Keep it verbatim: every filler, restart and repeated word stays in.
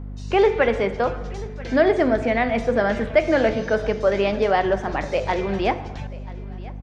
¿Qué les parece esto? ¿No les emocionan estos avances tecnológicos que podrían llevarlos a Marte algún día?